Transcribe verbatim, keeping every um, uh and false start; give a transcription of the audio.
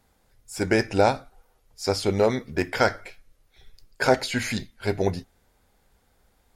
Ces bêtes-là, ça se nomme des Krak. Krak suffit, répondit